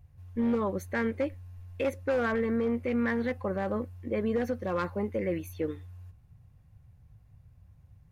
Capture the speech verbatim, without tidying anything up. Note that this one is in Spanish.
No obstante, es probablemente más recordado debido a su trabajo en televisión.